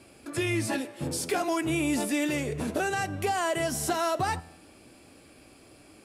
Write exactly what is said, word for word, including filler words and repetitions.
Дизель скоммуниздили на гаре собак.